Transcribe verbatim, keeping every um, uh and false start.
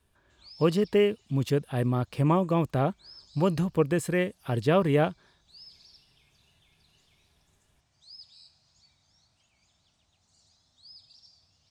ᱚᱡᱮᱛᱮ, ᱢᱩᱪᱟᱹᱫ ᱟᱭᱢᱟ ᱠᱷᱮᱸᱢᱟᱣ ᱜᱟᱣᱛᱟ ᱢᱚᱫᱽᱫᱷᱚᱯᱨᱚᱫᱮᱥ ᱨᱮ ᱟᱨᱡᱟᱣ ᱨᱮᱭᱟᱜ